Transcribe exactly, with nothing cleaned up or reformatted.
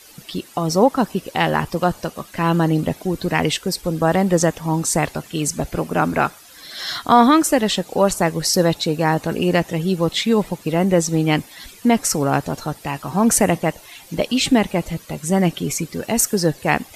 ki azok, akik ellátogattak a Kálmán Imre Kulturális Központban rendezett Hangszert a kézbe programra. A Hangszeresek Országos Szövetsége által életre hívott siófoki rendezvényen megszólaltathatták a hangszereket, de ismerkedhettek zenekészítő eszközökkel